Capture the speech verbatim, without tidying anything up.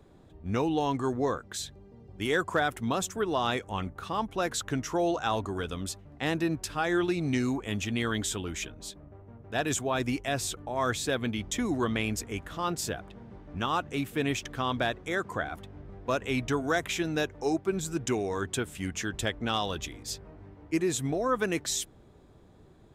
no longer works. The aircraft must rely on complex control algorithms and entirely new engineering solutions. That is why the S R seventy-two remains a concept, not a finished combat aircraft, but a direction that opens the door to future technologies. It is more of an experience